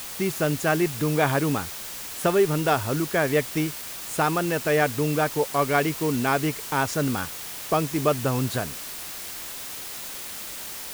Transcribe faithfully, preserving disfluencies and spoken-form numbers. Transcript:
ती सञ्चालित डुङ्गाहरूमा सबैभन्दा हलुका व्यक्ति सामान्यतया डुङ्गाको अगाडिको नाविक आसनमा पङ्क्तिबद्ध हुन्छन्।